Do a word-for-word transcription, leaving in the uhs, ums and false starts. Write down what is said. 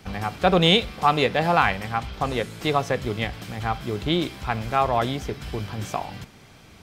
นะครับเจ้าตัวนี้ความละเอียดได้เท่าไหร่นะครับความละเอียดที่เขาเซตอยู่เนี่ยนะครับอยู่ที่หนึ่งพันเก้าร้อยยี่สิบคูณหนึ่งพันสองร้อย